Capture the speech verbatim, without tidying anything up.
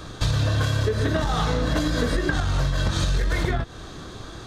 Listen up, listen up, here we go.